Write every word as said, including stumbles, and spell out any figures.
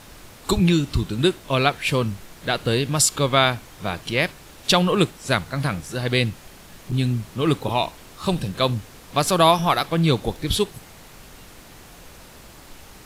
cũng như Thủ tướng Đức Olaf Scholz đã tới Moscow và Kiev trong nỗ lực giảm căng thẳng giữa hai bên. Nhưng nỗ lực của họ không thành công và sau đó họ đã có nhiều cuộc tiếp xúc